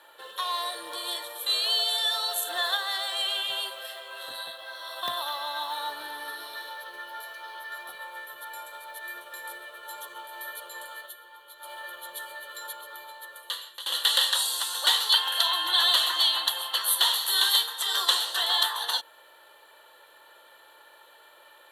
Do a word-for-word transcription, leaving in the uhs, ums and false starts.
And it feels like home. When you call my name, it's like a little prayer.